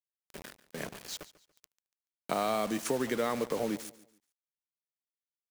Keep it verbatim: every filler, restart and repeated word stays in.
families. Uh, before we get on with the Holy